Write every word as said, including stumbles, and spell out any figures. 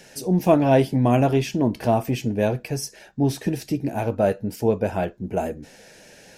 des umfangreichen malerischen und grafischen Werkes muss künftigen Arbeiten vorbehalten bleiben.